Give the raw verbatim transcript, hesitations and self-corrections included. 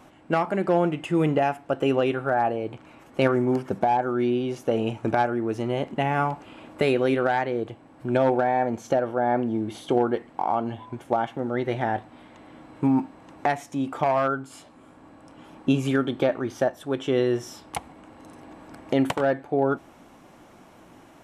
Not going to go into too in depth, but they later added, they removed the batteries, they the battery was in it now. They later added no RAM. Instead of RAM, you stored it on flash memory. They had S D cards, easier to get reset switches, infrared port.